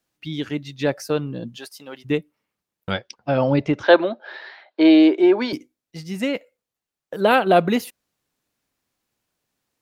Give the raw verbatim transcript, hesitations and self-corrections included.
puis Reggie Jackson, Justin Holiday, ouais. euh, ont été très bons. Et, et oui, je disais, là, la blessure